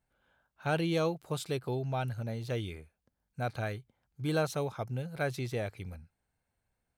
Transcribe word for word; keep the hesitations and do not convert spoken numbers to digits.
हारियाव भोसलेखौ मान होनाय जायो, नाथाय बिलासआव हाबनो राजि जायाखैमोन।